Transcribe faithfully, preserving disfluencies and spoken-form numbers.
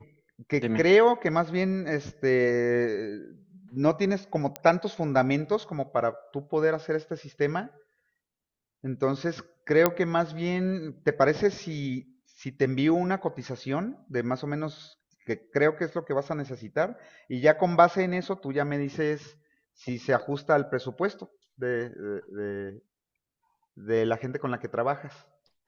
que Dime. creo que más bien este no tienes como tantos fundamentos como para tú poder hacer este sistema. Entonces, creo que más bien, ¿te parece si, si te envío una cotización de más o menos que creo que es lo que vas a necesitar? Y ya con base en eso, tú ya me dices si se ajusta al presupuesto de, de, de- de la gente con la que trabajas.